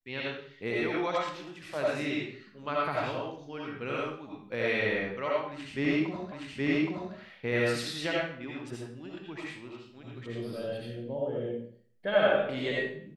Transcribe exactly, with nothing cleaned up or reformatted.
Pena. É, eu gosto muito de fazer um macarrão com molho branco, é, brócolis, bacon, bacon. É, não sei se você já comeu, mas é muito gostoso, muito gostoso. Verdade, igual eu. Cara, E é,